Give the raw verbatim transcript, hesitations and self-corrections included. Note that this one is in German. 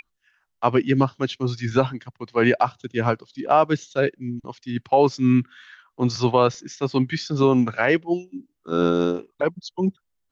Aber ihr macht manchmal so die Sachen kaputt, weil ihr achtet ihr halt auf die Arbeitszeiten, auf die Pausen und sowas. Ist das so ein bisschen so ein Reibung, äh, Reibungspunkt?